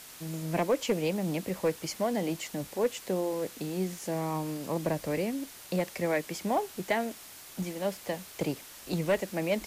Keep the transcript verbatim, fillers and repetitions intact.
В рабочее время мне приходит письмо на личную почту из э, лаборатории. Я открываю письмо, и там девяносто три. И в этот момент